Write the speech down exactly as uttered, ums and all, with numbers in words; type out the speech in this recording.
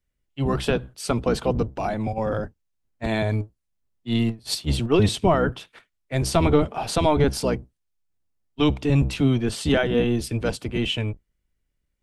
He works at some place called the Buy More, and he's he's really smart. And somehow go, somehow gets like looped into the C I A's investigation